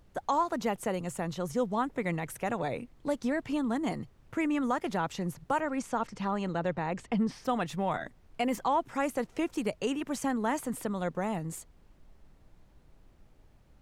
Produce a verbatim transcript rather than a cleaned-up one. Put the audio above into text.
All the jet-setting essentials you'll want for your next getaway, like European linen, premium luggage options, buttery soft Italian leather bags, and so much more. And is all priced at fifty to eighty percent less than similar brands.